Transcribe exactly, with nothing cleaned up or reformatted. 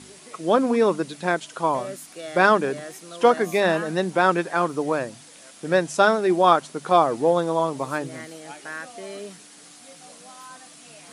One wheel of the detached car bounded, struck again, and then bounded out of the way. The men silently watched the car rolling along behind them.